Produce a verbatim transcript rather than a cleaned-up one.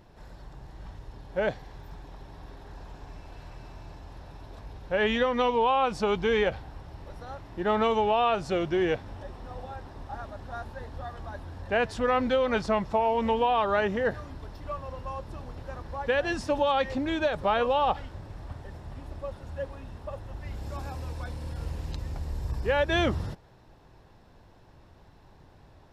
Hey. Hey, you don't know the laws though, do you? What's up? You don't know the laws though, do you? Hey, you know what? I have a Class A driver's license. That's what I'm doing, is I'm following the law right here. But you don't know the law too. When you got a bike, that is the law. I can do that by law. You're supposed to stay where you're supposed to be. You don't have no right to do it. Yeah, I do.